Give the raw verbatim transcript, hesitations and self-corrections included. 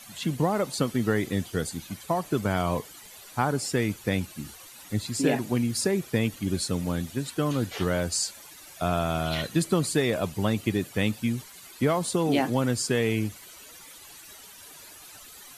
she brought up something very interesting. She talked about how to say thank you. And she said, yeah. when you say thank you to someone, just don't address, uh, just don't say a blanketed thank you. You also yeah. want to say,